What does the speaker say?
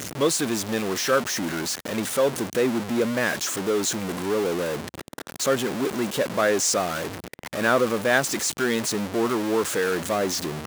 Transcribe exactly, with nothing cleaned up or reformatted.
Most of his men were sharpshooters, and he felt that they would be a match for those whom the guerrilla led. Sergeant Whitley kept by his side, and out of a vast experience in border warfare advised him.